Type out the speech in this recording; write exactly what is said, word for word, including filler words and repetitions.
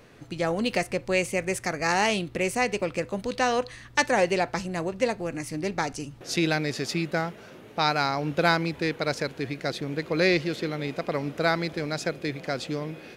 Pilla única es que puede ser descargada e impresa desde cualquier computador a través de la página web de la Gobernación del Valle. Si la necesita para un trámite, para certificación de colegios, si la necesita para un trámite, una certificación